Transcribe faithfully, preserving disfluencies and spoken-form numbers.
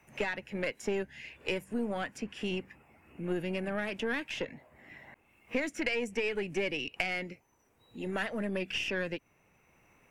got to commit to if we want to keep moving in the right direction. Here's today's Daily Ditty, and you might want to make sure that